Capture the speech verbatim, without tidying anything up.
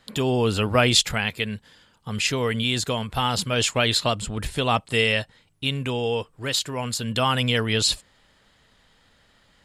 doors, a racetrack, and I'm sure in years gone past, most race clubs would fill up their indoor restaurants and dining areas